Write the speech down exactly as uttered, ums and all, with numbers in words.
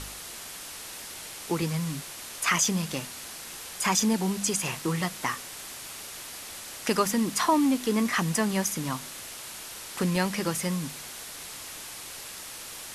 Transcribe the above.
우리는 자신에게, 자신의 몸짓에 놀랐다. 그것은 처음 느끼는 감정이었으며 분명 그것은